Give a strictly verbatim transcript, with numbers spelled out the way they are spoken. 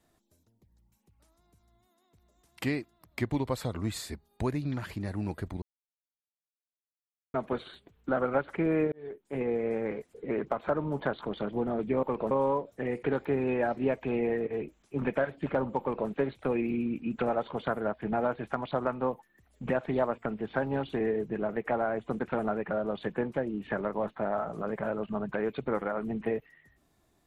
¿Qué, qué pudo pasar, Luis? ¿Se puede imaginar uno qué pudo? Bueno, pues la verdad es que eh, eh, pasaron muchas cosas. Bueno, yo eh, creo que habría que intentar explicar un poco el contexto y, y todas las cosas relacionadas. Estamos hablando de hace ya bastantes años, eh, de la década, esto empezó en la década de los setenta y se alargó hasta la década de los noventa y ocho, pero realmente